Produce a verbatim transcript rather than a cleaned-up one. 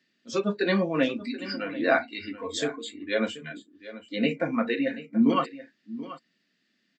Nosotros tenemos una institucionalidad, que es el Consejo de Seguridad Nacional, que en estas materias no